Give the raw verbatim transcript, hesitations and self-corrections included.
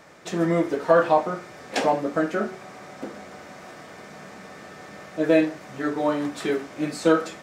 To remove the card hopper from the printer. And then you're going to insert